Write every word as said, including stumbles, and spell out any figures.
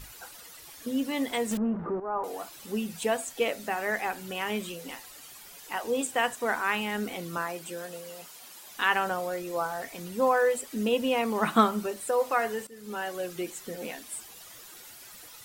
even as we grow, we just get better at managing it. At least that's where I am in my journey. I don't know where you are in yours. Maybe I'm wrong, but so far this is my lived experience.